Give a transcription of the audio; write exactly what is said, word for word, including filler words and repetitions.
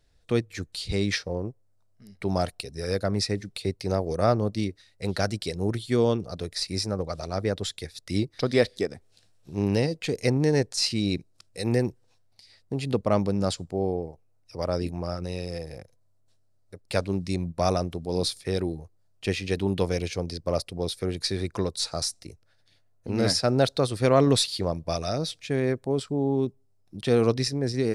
το education mm. του market. Δηλαδή, κάνεις educate την αγορά, ότι είναι κάτι καινούργιο, να το εξηγήσει, να το καταλάβει, να το σκεφτεί. Και ότι έρχεται. Ναι, και είναι έτσι. Είναι, δεν είναι το πράγμα που είναι να σου πω, για παράδειγμα, ναι, πιάτουν την μπάλα του ποδοσφαίρου και έχει και το version της μπάλας του ποδοσφαίρου και ξέρεις κλωτσάστη. Είναι σαν να έρθω να σου φέρω άλλο σχήμα μπάλας και πώς σου και ρωτήσεις με εσύ